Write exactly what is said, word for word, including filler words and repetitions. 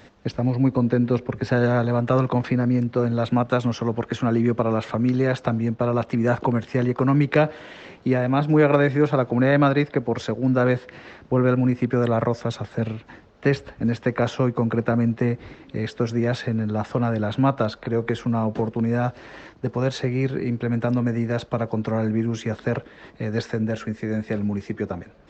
Estamos muy contentos porque se haya levantado el confinamiento en Las Matas, no solo porque es un alivio para las familias, también para la actividad comercial y económica, y además muy agradecidos a la Comunidad de Madrid, que por segunda vez vuelve al municipio de Las Rozas a hacer test, en este caso y concretamente estos días en la zona de Las Matas. Creo que es una oportunidad de poder seguir implementando medidas para controlar el virus y hacer eh, descender su incidencia en el municipio también.